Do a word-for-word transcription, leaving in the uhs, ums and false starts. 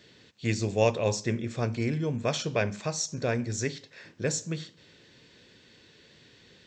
Jesu Wort aus dem Evangelium: Wasche beim Fasten dein Gesicht, lässt mich